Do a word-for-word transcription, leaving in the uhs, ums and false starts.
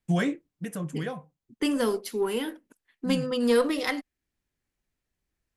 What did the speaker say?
Chuối, biết dầu chuối không? Tinh dầu chuối á. Ừ. Mình mình nhớ mình ăn